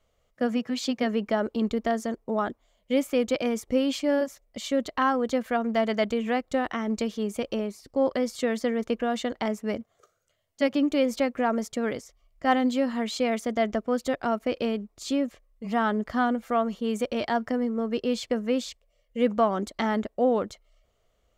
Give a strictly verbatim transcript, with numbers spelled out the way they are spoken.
Kabhi Khushi Kabhi Gum in two thousand one received a special shout-out from the, the director and his co-stars Hrithik Roshan as well. Talking to Instagram stories, Karan Johar shares that the poster of a Jivran Khan from his a upcoming movie Ishq Vishk Reborn and Old